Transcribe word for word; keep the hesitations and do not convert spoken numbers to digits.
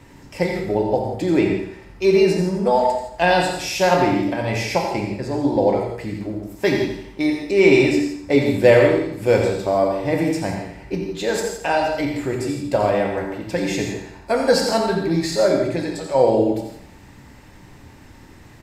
capable of doing. It is not as shabby and as shocking as a lot of people think. It is a very versatile heavy tank. It just has a pretty dire reputation. Understandably so, because it's an old